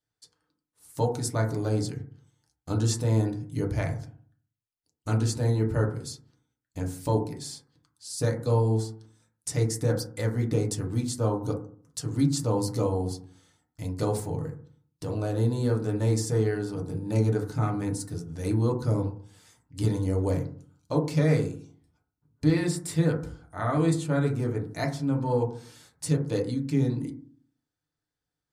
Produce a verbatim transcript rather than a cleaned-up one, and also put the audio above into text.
Focus like a laser. Understand your path. Understand your purpose and focus. Set goals. Take steps every day to reach those, to reach those goals and go for it. Don't let any of the naysayers or the negative comments, because they will come, get in your way. Okay, biz tip. I always try to give an actionable tip that you can